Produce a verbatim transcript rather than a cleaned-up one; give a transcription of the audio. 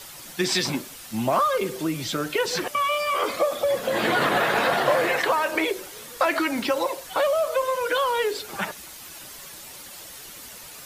This isn't my flea circus. Oh, you caught me. I couldn't kill him. I love the little guys.